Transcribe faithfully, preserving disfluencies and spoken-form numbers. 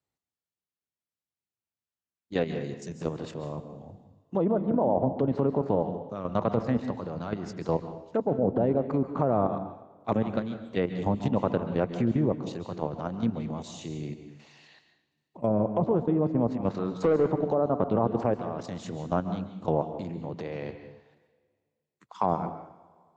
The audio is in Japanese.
いやいやいや、全然私はもう、まあ今、今は本当にそれこそ、あの中田選手とかではないですけど、やっぱもう大学からアメリカに行って、日本人の方でも野球留学してる方は何人もいますし、ああ、そうです、います、います、います。それでそこからなんかドラフトされた選手も何人かはいるので、はい。